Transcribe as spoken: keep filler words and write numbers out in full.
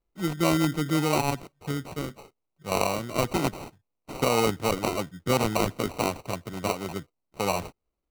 is going into Google Ads to search. Um, I think it's so important, like building like those SaaS companies out there, the last